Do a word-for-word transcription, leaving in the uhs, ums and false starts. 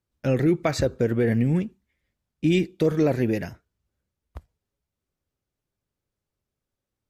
El riu passa per Beranui i Tor-la-ribera.